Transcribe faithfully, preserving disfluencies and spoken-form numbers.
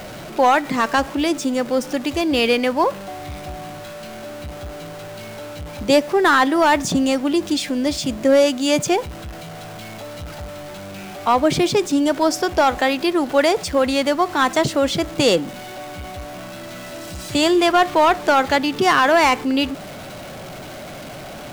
পর ঢাকা খুলে ঝিঙে পোস্তটিকে নেড়ে নেব। দেখুন আলু আর ঝিঙেগুলি কি সুন্দর সিদ্ধ হয়ে গিয়েছে। অবশেষে ঝিঙে পোস্ত তরকারিটির উপরে ছড়িয়ে দেব কাঁচা সর্ষের তেল। তেল দেবার পর তরকারিটি আরও এক মিনিট